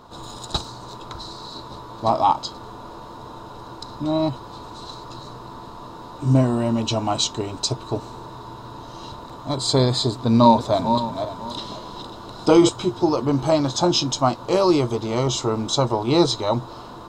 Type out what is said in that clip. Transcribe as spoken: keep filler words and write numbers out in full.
Like that. No. Mirror image on my screen, typical. Let's say this is the north end. Those people that have been paying attention to my earlier videos from several years ago